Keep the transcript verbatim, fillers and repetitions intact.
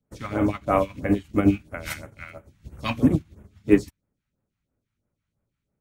Shanghai Macau Management uh, uh, Company is